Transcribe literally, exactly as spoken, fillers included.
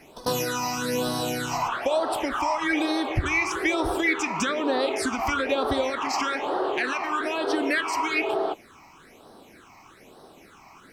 Folks, before you leave, please feel free to donate to the Philadelphia Orchestra. And let me remind you, next week,